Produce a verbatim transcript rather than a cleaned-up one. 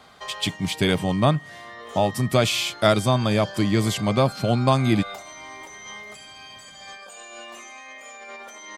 çıkmış telefondan. Altıntaş Erzan'la yaptığı yazışmada fondan geliyor.